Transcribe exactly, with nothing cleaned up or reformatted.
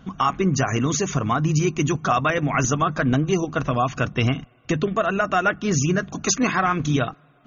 आप इन जाहिलों से फरमा दीजिए कि जो काबा मुअज़्ज़मा का नंगे होकर तवाफ करते हैं कि तुम पर अल्लाह ताला की जीनत को किसने हराम किया?